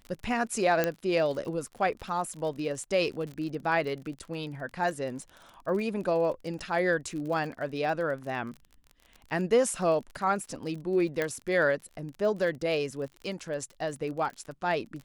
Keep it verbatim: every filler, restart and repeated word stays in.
With Patsy out of the field, it was quite possible the estate would be divided between her cousins, or even go entire to one or the other of them. And this hope constantly buoyed their spirits and filled their days with interest as they watched the fight